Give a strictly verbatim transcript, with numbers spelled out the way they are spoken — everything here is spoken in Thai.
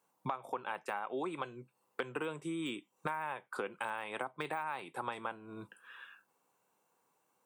บางคนอาจจะอุ้ยมันเป็นเรื่องที่น่าเขินอายรับไม่ได้ทำไมมัน